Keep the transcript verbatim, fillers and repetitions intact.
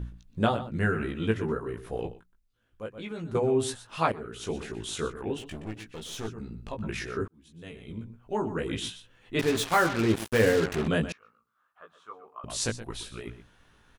not merely literary folk, but even those higher social circles to which a certain publisher, whose name or race it is hardly fair to mention, had so obsequiously